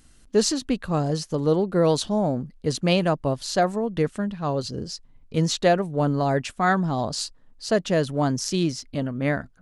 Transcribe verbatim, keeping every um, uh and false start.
This is because the little girl's home is made up of several different houses instead of one large farmhouse, such as one sees in America.